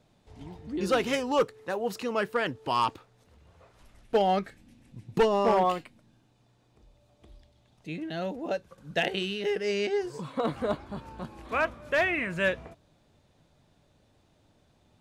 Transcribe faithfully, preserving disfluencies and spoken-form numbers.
You really He's like, hey, look, that wolf's killing my friend. Bop. Bonk. Bonk. Bonk. Do you know what day it is? What day is it?